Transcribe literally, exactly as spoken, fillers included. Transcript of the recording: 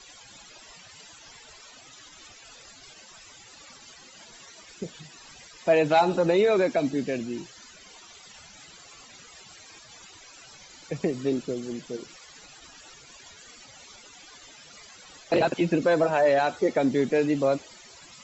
परेशान तो नहीं होगे कंप्यूटर जी? बिल्कुल बिल्कुल। अरे आप तीस रुपए बढ़ाए आपके कंप्यूटर जी बहुत